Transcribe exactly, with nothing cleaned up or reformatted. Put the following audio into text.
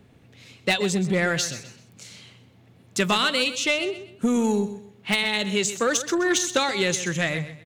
That was embarrassing. Devon Achane, who had his first career start yesterday,